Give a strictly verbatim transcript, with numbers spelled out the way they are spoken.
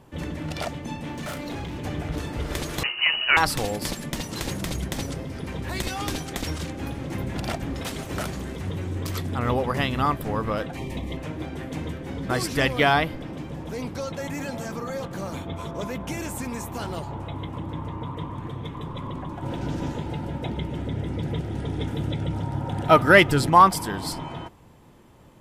Assholes. I don't know what we're hanging on for, but nice dead guy. Thank God they didn't have a rail car, or they'd get us in this tunnel. Oh great, there's monsters.